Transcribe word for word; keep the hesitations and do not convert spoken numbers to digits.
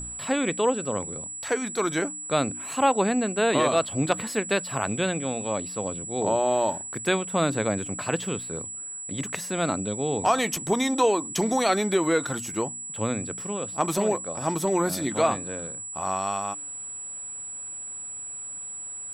타율이 떨어지더라고요. 타율이 떨어져요? 그러니까 하라고 했는데 어. 얘가 정작 했을 때 잘 안 되는 경우가 있어가지고 어. 그때부터는 제가 이제 좀 가르쳐줬어요. 이렇게 쓰면 안 되고. 아니 본인도 전공이 아닌데 왜 가르쳐줘? 저는 이제 프로였어요. 한번 성공, 한번 성공을 했으니까. 네, 저는 이제 아.